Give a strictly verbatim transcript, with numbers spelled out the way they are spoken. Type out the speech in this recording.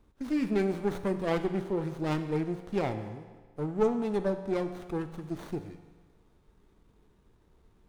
His evenings were spent either before his landlady's piano or roaming about the outskirts of the city.